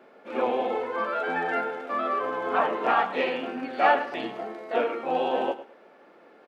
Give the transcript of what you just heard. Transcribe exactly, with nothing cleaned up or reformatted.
Jo, alla änglar sitter på